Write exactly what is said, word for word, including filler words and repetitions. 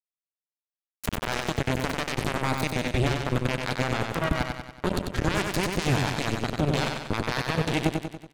Informasi dari pihak Kementerian Agama untuk belajar hakikat tunggal, maka akan terjadi